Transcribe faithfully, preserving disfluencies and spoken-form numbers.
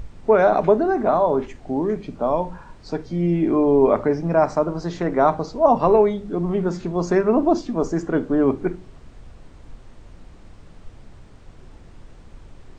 Pô, é, a banda é legal, a gente curte e tal. Só que o, a coisa engraçada é você chegar e falar assim, ó, oh, Halloween, eu não vim assistir vocês, mas não vou assistir vocês tranquilo.